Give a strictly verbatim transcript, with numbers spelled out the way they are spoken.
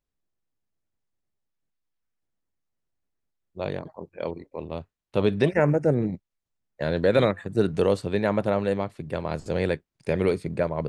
لا يا عم قوي قوي والله. طب الدنيا عامة، يعني بعيدا عن حته الدراسة، الدنيا عامة عاملة ايه معاك في الجامعة؟ زمايلك بتعملوا ايه في الجامعة؟